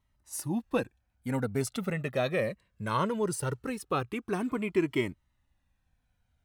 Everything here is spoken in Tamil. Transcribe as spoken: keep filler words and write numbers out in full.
சூப்பர்! என்னோட பெஸ்ட் ஃப்ரெண்டுக்காக நானும் ஒரு சர்ப்ரைஸ் பார்ட்டி பிளான் பண்ணிட்டு இருக்கேன்.